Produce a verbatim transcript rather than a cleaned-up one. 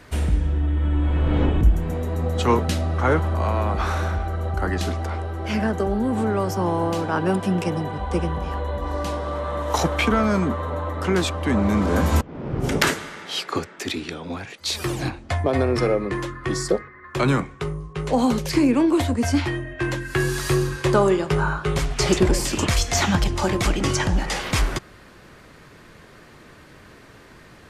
저 가요? 아, 가기 싫다. 배가 너무 불러서 라면 핑계는 못 되겠네요. 커피라는 클래식도 있는데. 이것들이 영화를 찍나? 만나는 사람은 있어? 아니요. 와, 어떻게 이런 걸 속이지? 떠올려봐. 재료로 쓰고 비참하게 버려버리는 장면을.